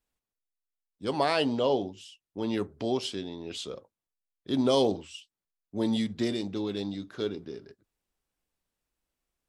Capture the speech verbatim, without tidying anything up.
Your mind knows when you're bullshitting yourself. It knows when you didn't do it and you could have did it.